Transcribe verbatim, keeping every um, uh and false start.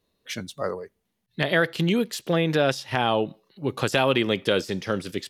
by the way. Now, Eric, can you explain to us how what Causality Link does in terms of